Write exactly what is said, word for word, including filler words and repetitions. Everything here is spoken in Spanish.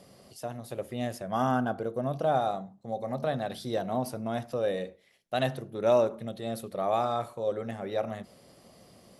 quizás no sé, los fines de semana, pero con otra, como con otra energía, ¿no? O sea, no esto de tan estructurado que uno tiene su trabajo, lunes a viernes